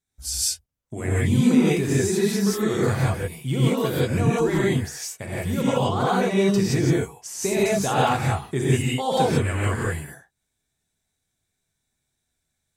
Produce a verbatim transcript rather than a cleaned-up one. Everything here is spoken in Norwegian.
When you make decisions for your company, you look for the no-brainers. And if you have a lot of names to do, Stamps dot com is the ultimate no-brainer.